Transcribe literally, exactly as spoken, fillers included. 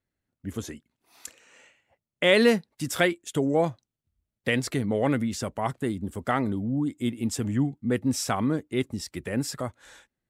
Vi får se. Alle de tre store danske morgenaviser bragte i den forgangne uge et interview med den samme etniske dansker,